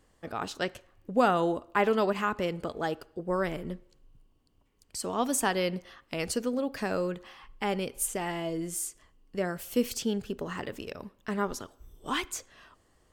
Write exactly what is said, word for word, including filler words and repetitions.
my gosh, like, whoa, I don't know what happened, but like we're in. So all of a sudden I answer the little code and it says there are fifteen people ahead of you. And I was like, what?